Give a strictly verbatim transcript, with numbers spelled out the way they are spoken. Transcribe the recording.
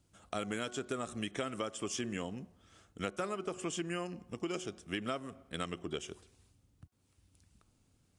על מנת שתן לך מכאן ועד שלושים יום, נתן לה בתוך שלושים יום מקודשת, ואם לאו אינה מקודשת.